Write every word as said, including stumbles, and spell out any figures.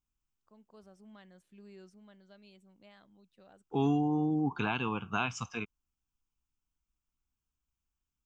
con cosas humanas, fluidos humanos, a mí eso me da mucho asco. Uh, claro, ¿verdad? Eso se...